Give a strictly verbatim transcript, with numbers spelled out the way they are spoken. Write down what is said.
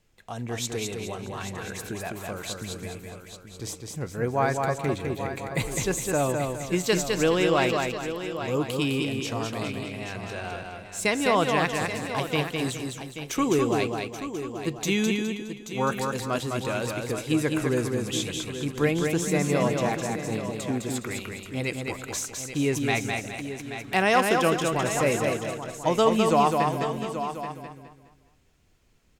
understated one-liners through that first movie. Just, just a very wise Caucasian. It's just so, he's just really like low-key and charming, and uh, Samuel L. Jackson, I think, is truly like, the dude works as much as he does because he's a charisma machine. He brings the Samuel L. Jackson thing to the screen, and it works. He is magnetic. And I also don't just want to say that, although he's often